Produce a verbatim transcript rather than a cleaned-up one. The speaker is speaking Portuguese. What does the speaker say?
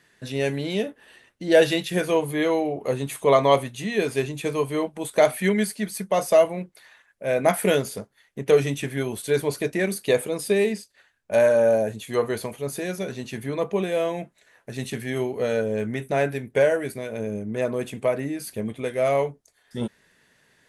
minha, e a gente resolveu, a gente ficou lá nove dias e a gente resolveu buscar filmes que se passavam eh, na França. Então a gente viu Os Três Mosqueteiros, que é francês, eh, a gente viu a versão francesa, a gente viu Napoleão, a gente viu eh, Midnight in Paris, né, eh, Meia-Noite em Paris, que é muito legal. Sim.